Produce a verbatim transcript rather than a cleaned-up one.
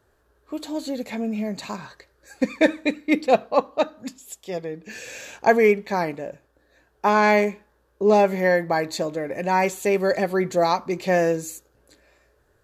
Who told you to come in here and talk? You know, I'm just kidding. I mean, kind of. I love hearing my children, and I savor every drop because